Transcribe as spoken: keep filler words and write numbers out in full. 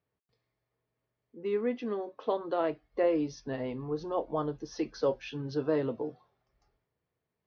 The original Klondike Days name was not one of the six options available.